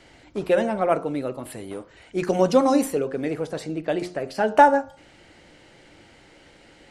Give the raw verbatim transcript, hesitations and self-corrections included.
y que vengan a hablar conmigo al Concello. Y como yo no hice lo que me dijo esta sindicalista exaltada,